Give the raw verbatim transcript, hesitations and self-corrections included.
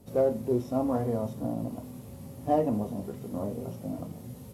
started to do some radio astronomy. Hagen was interested in radio astronomy.